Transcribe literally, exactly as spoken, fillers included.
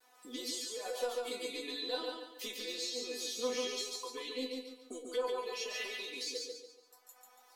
Di teswiɛt-a ideg nella tidlisin n tesnujya s teqbaylit ugaɣ ulac aḥili deg-sen.